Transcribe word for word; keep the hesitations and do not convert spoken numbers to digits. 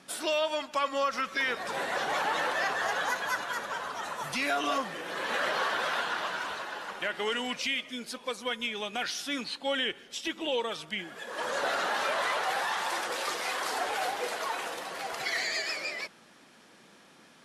Словом поможет и делом. Я говорю, учительница позвонила. Наш сын в школе стекло разбил.